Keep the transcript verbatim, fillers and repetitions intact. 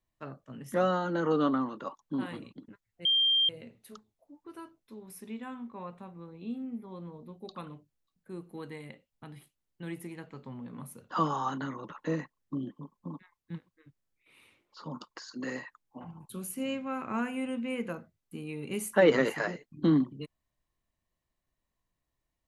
だったんですよ。ああ、なるほど、なるほど。うんはい。なので、直国だとスリランカは多分インドのどこかの空港であのひ乗り継ぎだったと思います。ああ、なるほどね。うんうんうん、うんそうなんですね。うん、女性はアーユルベーダっていうエスはいテがすごくはいはい。うん。人気で、